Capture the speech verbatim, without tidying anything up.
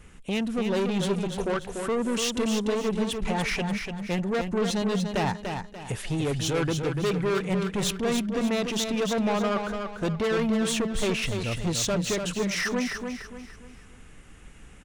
And the ladies of the court further stimulated his passion and represented that, if he exerted the vigor and displayed the majesty of a monarch, the daring usurpations of his subjects would shrink